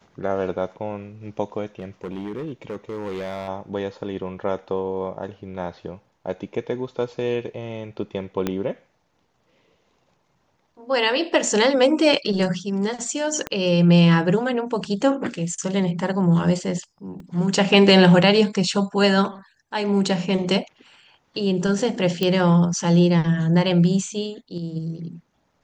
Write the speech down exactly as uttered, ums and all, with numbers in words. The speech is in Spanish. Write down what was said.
la verdad, con un poco de tiempo libre y creo que voy a, voy a salir un rato al gimnasio. ¿A ti qué te gusta hacer en tu tiempo libre? Bueno, a mí personalmente los gimnasios eh, me abruman un poquito porque suelen estar como a veces mucha gente en los horarios que yo puedo, hay mucha gente y entonces prefiero salir a andar en bici y,